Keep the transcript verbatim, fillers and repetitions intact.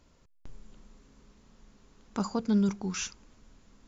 поход на нургуш